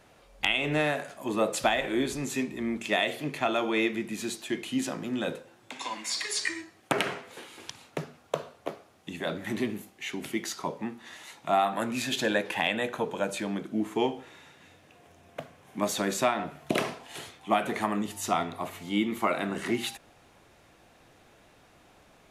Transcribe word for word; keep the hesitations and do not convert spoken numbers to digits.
eine oder zwei Ösen sind im gleichen Colorway wie dieses Türkis am Inlet. Ich werde mir den Schuh fix koppen. Ähm, an dieser Stelle keine Kooperation mit U F O. Was soll ich sagen? Leute, kann man nichts sagen. Auf jeden Fall ein richtig